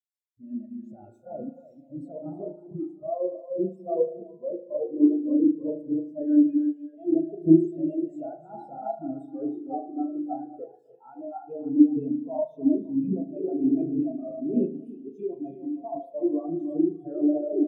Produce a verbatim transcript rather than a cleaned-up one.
and exercise faith. And so I want to preach both, teach both with great boldness, great boldness, clarity, and let the two stand side by side. Now, this verse talks about the fact that I may not be able to make them cross for me, so you don't make, I mean, make them uh, me, but you don't make them cross. They run two parallel